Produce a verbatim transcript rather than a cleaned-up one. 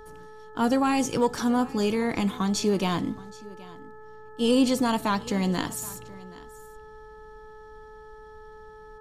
Otherwise, it will come up later and haunt you again. Age is not a factor in this.